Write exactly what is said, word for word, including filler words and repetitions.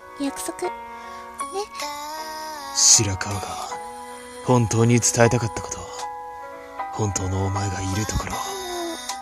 約束ね。白川が本当に伝えたかったこと、本当のお前がいるところ。